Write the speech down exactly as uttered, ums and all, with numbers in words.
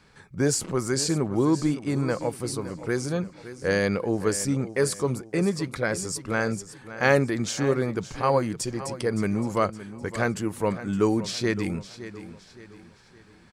This position will be in the Office of the President and overseeing Eskom's energy crisis plans and ensuring the power utility can maneuver the country from load shedding.